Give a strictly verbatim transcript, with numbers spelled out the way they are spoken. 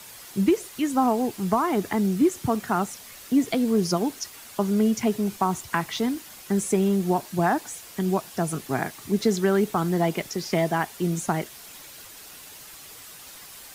This is the whole vibe, and this podcast is a result of me taking fast action and seeing what works and what doesn't work, which is really fun that I get to share that insight